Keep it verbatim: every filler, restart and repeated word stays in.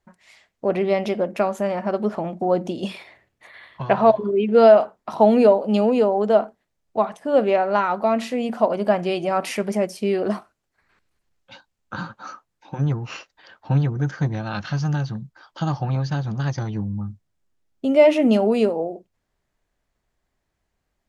我这边这个照三甲它的不同锅底，然后哦，有一个红油牛油的，哇，特别辣，我刚吃一口就感觉已经要吃不下去了。红油，红油的特别辣，它是那种它的红油是那种辣椒油吗？应该是牛油，